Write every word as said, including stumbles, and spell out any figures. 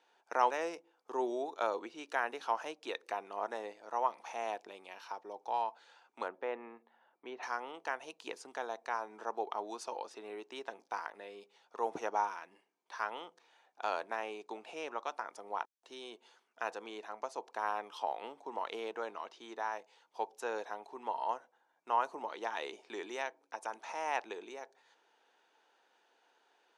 เราได้รู้เอ่อวิธีการที่เขาให้เกียรติกันเนาะในระหว่างแพทย์อะไรเงี้ยครับแล้วก็เหมือนเป็นมีทั้งการให้เกียรติซึ่งกันและกันระบบอาวุโส seniority ต่างๆในโรงพยาบาลทั้งเอ่อในกรุงเทพแล้วก็ต่างจังหวัดที่อาจจะมีทั้งประสบการณ์ของคุณหมอเอด้วยเนาะที่ได้พบเจอทั้งคุณหมอน้อยคุณหมอใหญ่หรือเรียกอาจารย์แพทย์หรือเรียก